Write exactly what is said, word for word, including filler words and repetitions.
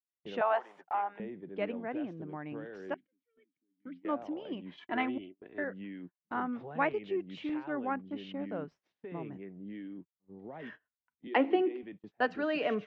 You know, show us um, getting ready in the morning. Stuff personal to me, and I wonder, um, why did you choose or want to share those moments? I think that's really important.